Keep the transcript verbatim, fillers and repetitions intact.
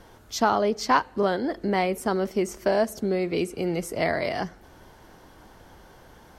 Charlie Chaplin made some of his first movies in this area.